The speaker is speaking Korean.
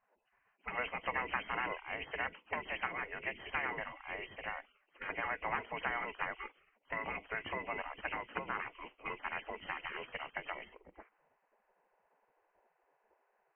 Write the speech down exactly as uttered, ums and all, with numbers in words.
사물 도서관 사찰한 아이씨를 폭행 실상과 유기 치사 혐의로 아이씨를 사 개월 동안 무사형 가용, 등등 불충분으로 최종 판단하고 검찰을 송치하지 않기로 결정했습니다.